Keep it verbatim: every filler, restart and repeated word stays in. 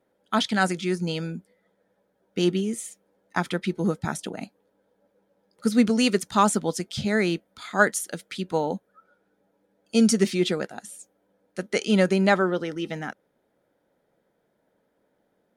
Ashkenazi Jews name babies after people who have passed away, because we believe it's possible to carry parts of people into the future with us, that they, you know, they never really leave in that.